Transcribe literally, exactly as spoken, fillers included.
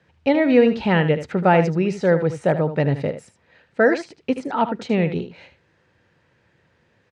Interviewing candidates provides WeServe with several benefits. First, it's an opportunity